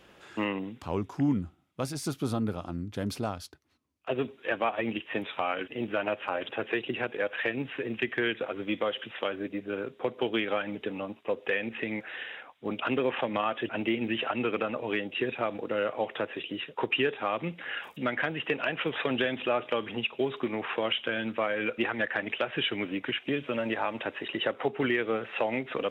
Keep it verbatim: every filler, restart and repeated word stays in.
Mhm. Paul Kuhn, was ist das Besondere an James Last? Also er war eigentlich zentral in seiner Zeit. Tatsächlich hat er Trends entwickelt, also wie beispielsweise diese Potpourri-Reihen mit dem Non-Stop Dancing und andere Formate, an denen sich andere dann orientiert haben oder auch tatsächlich kopiert haben. Man kann sich den Einfluss von James Last, glaube ich, nicht groß genug vorstellen, weil die haben ja keine klassische Musik gespielt, sondern die haben tatsächlich ja populäre Songs oder